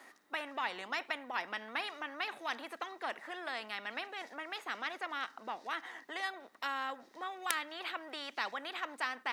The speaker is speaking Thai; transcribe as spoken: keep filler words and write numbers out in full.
เป็นบ่อยหรือไม่เป็นบ่อยมันไม่มันไม่ควรที่จะต้องเกิดขึ้นเลยไงมันไม่มันไม่สามารถที่จะมาบอกว่าเรื่องเอ่อเมื่อวานนี้ทำดีแต่วันนี้ทำจานแต